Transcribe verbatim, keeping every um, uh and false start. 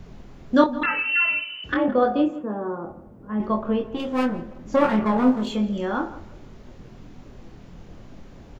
No, I got this. Uh, I got creative one. So I got one question here.